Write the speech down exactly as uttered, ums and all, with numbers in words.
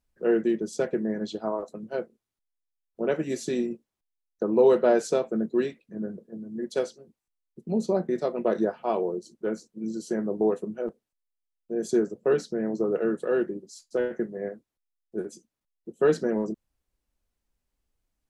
Verily, the second man is Yahweh from heaven. Whenever you see the Lord by itself in the Greek and in, in the New Testament, it's most likely talking about Yahweh. That's it's just saying the Lord from heaven. And it says the first man was of the earth early. The second man is the first man was